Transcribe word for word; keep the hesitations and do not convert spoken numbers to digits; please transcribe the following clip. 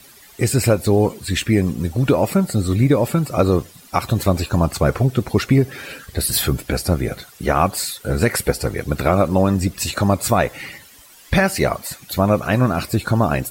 ist es halt so, sie spielen eine gute Offense, eine solide Offense, also achtundzwanzig Komma zwei Punkte pro Spiel, das ist fünf bester Wert. Yards, äh, sechs bester Wert mit dreihundertneunundsiebzig Komma zwei. Pass Yards, zweihunderteinundachtzig Komma eins.